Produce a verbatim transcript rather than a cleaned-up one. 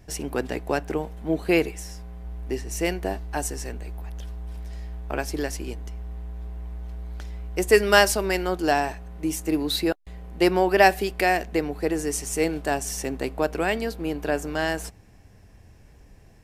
cincuenta y cuatro mujeres de sesenta a sesenta y cuatro. Ahora sí la siguiente. Esta es más o menos la distribución demográfica de mujeres de sesenta a sesenta y cuatro años, mientras más